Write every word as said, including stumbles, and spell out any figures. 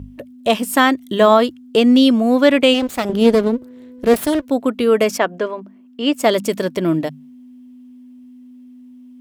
എഹ്സാൻ, ലോയ് എന്നീ മൂവരുടെയും സംഗീതവും റസൂൽ പൂക്കുട്ടിയുടെ ശബ്ദവും ഈ ചലച്ചിത്രത്തിനുണ്ട്.